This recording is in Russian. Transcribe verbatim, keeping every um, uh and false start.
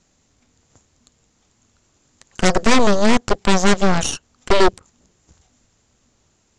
Когда меня ты позовешь? Клип.